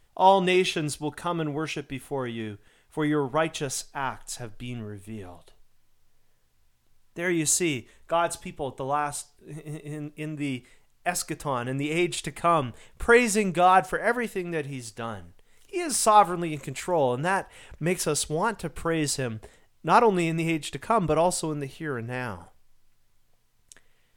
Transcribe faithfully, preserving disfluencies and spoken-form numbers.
All nations will come and worship before you, for your righteous acts have been revealed. There you see God's people at the last, in, in the eschaton, in the age to come, praising God for everything that he's done. He is sovereignly in control, and that makes us want to praise him, not only in the age to come, but also in the here and now.